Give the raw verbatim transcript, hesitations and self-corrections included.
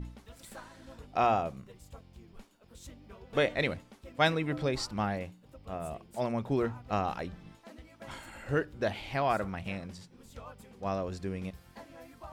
Um, but anyway, finally replaced my uh, all-in-one cooler. Uh, I hurt the hell out of my hands while I was doing it.